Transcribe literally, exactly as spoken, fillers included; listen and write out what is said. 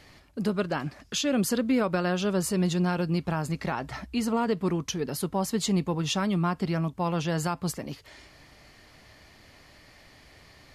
Dobar dan. Širom Srbije obeležava se Međunarodni praznik rada. Iz vlade poručuju da su posvećeni poboljšanju materijalnog položaja zaposlenih.